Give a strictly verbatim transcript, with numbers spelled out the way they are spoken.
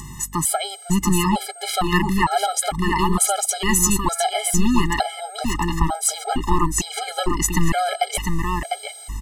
استصعيد نتنياهو في الدفاع على مستقبل المسار السياسي ومآسي الأهمية الفرنسي والأوروبي في ظل استمرار الاستمرار